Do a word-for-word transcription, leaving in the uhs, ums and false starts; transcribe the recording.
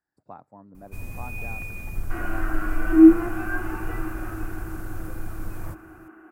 platform, the Medicine Podcast.